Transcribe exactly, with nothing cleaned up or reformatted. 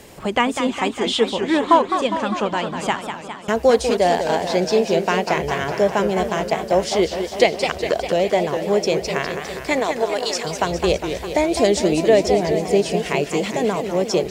会担心孩子是否日后健康受到影响。他过去的呃神经学发展啊，各方面的发展都是正常的。所谓的脑波检查，看脑波有没有异常放电，单纯属于热痉挛的这群孩子，他的脑波检